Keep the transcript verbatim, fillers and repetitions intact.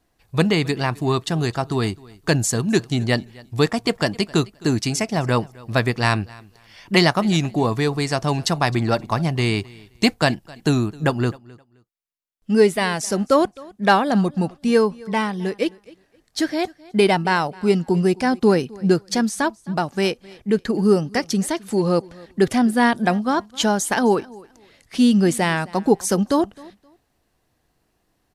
Vấn đề việc làm phù hợp cho người cao tuổi cần sớm được nhìn nhận với cách tiếp cận tích cực từ chính sách lao động và việc làm. Đây là góc nhìn của vê o vê Giao thông trong bài bình luận có nhan đề Tiếp cận từ động lực. Người già sống tốt, đó là một mục tiêu đa lợi ích. Trước hết, để đảm bảo quyền của người cao tuổi được chăm sóc, bảo vệ, được thụ hưởng các chính sách phù hợp, được tham gia đóng góp cho xã hội. Khi người già có cuộc sống tốt,